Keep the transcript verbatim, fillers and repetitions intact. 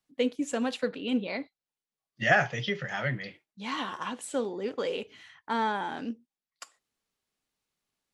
thank you so much for being here. Yeah, thank you for having me. Yeah, absolutely. Um,